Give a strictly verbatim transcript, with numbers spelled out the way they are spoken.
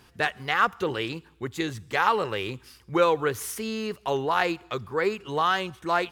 that Naphtali, which is Galilee, will receive a light, a great light